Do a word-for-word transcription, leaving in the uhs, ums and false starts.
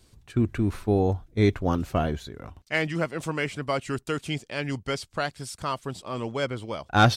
two two four, eight one five zero. And you have information about your thirteenth Annual Best Practice Conference on the web as well. Ask